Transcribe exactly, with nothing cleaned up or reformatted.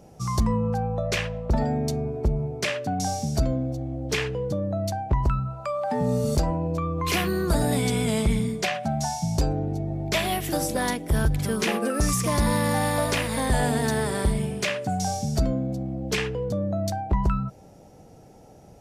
Trembling, air feels like October skies.